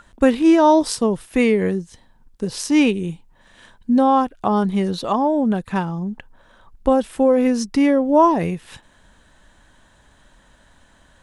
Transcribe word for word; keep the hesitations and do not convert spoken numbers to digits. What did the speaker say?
But he also feared the sea, not on his own account, but for his dear wife.